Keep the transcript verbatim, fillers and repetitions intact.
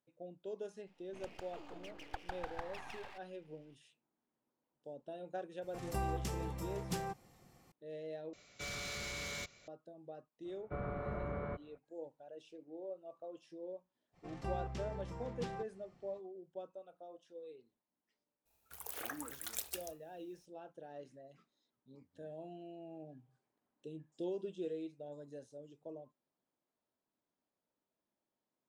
Com toda certeza, Poatan merece a revanche. Poatan é um cara que já bateu três vezes. É, o Poatan bateu é, e pô, o cara chegou, nocauteou o Poatan, mas quantas vezes o Poatan nocauteou ele? Tem que olhar isso lá atrás, né? Então, tem todo o direito da organização de colocar